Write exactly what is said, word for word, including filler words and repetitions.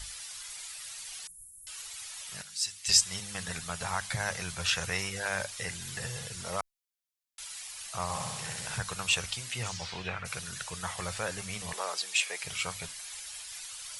يعني ست سنين من المدعكة البشرية اللي اه يعني احنا كنا مشاركين فيها، المفروض احنا كان كنا حلفاء لمين، والله العظيم مش فاكر، مش فاكر.